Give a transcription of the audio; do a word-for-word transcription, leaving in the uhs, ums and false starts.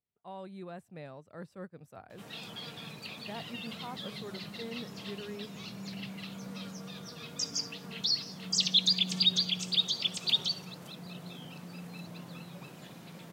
all U S males are circumcised. That you can pop a sort of thin, jittery...